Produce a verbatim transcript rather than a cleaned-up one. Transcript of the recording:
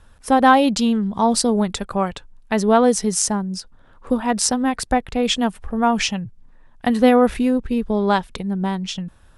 Sadaeddin also went to court, as well as his sons, who had some expectation of promotion, and there were few people left in the mansion.